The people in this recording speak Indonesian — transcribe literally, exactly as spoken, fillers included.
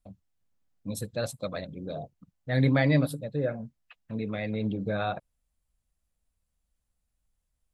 Musik kita suka banyak juga. Yang dimainin maksudnya itu yang yang dimainin juga